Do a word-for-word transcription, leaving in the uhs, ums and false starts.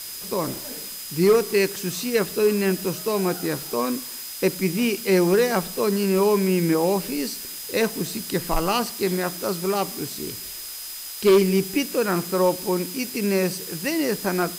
αυτόν, διότι εξουσία αυτό είναι εν το στόματι αυτόν, επειδή εουρέ αυτόν είναι όμοιοι με όφης, έχουσι κεφαλάς και με αυτάς βλάπτουσι. Και οι λοιποί των ανθρώπων ήτινες δεν εθανα,